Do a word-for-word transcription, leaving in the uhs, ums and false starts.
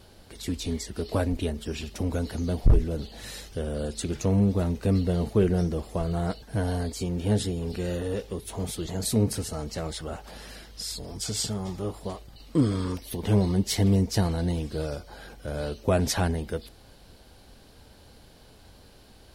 究竟这个观点就是中观根本会论。呃，这个中观根本会论的话呢，嗯、呃，今天是应该从首先宋词上讲是吧？宋词上的话，嗯，昨天我们前面讲的那个呃观察那个